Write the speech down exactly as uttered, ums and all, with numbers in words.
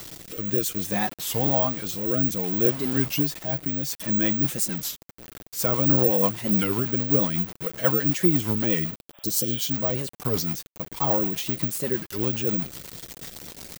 of this was that, so long as Lorenzo lived in riches, happiness, and magnificence, Savonarola had never been willing, whatever entreaties were made, to sanction by his presence a power which he considered illegitimate.